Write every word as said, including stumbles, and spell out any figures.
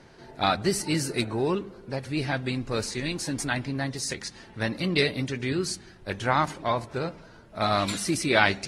Uh, this is a goal that we have been pursuing since nineteen ninety-six, when India introduced a draft of the um, C C I T